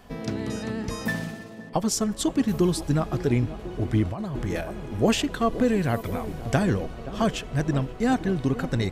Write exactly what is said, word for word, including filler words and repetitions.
අවසන් සුපිරි දොළොස් දින අතරින් ඔබේ මනාපය වෝෂිකා පෙරේරාට නම් ඩයලොග් හච් නැතිනම් එයාටෙල් දුරකථනය